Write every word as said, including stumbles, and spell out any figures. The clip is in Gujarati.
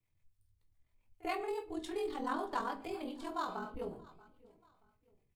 તેમણે પૂંછડી હલાવતા તેણે જવાબ આપ્યો.